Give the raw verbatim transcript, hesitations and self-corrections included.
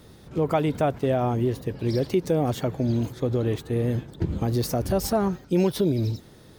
Localitatea este pregătită, așa cum s-o dorește majestatea sa. Îi mulțumim